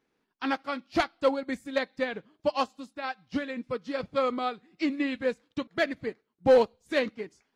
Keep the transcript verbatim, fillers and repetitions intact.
And a contractor will be selected for us to start drilling for geothermal in Nevis to benefit both Saint Kitts